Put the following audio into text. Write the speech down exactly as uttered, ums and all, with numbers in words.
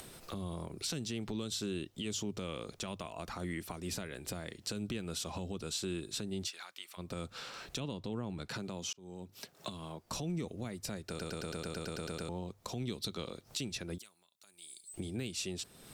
呃，圣经不论是耶稣的教导啊，他与法利赛人在争辩的时候，或者是圣经其他地方的教导，都让我们看到说，呃，空有外在的的的的的的空有这个金钱的样貌，但你你内心